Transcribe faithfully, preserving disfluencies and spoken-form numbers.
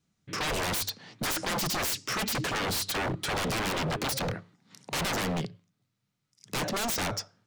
provost, this quantity is pretty close to, to the demand of the customer. What does that mean? That means that